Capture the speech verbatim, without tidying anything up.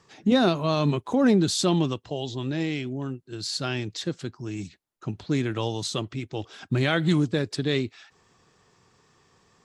Yeah, um, according to some of the polls, and they weren't as scientifically completed, although some people may argue with that today,